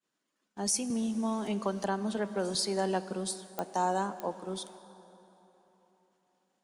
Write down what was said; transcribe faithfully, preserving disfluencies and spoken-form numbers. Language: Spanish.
Asimismo, encontramos reproducida la cruz patada o cruz